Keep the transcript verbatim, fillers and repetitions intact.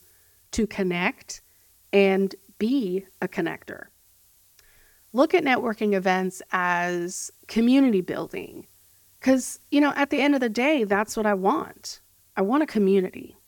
to connect and be a connector. Look at networking events as community building because, you know, at the end of the day, that's what I want. I want a community.